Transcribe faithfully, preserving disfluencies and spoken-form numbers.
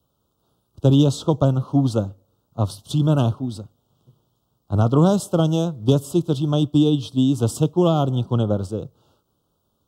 který je schopen chůze a vzpřímené chůze. A na druhé straně vědci, kteří mají P H D ze sekulárních univerzit,